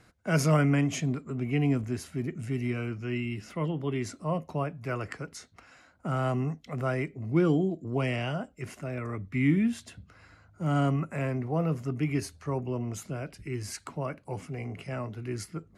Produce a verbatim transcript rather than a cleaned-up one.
As I mentioned at the beginning of this vid video, the throttle bodies are quite delicate. Um, they will wear if they are abused. Um, and one of the biggest problems that is quite often encountered is that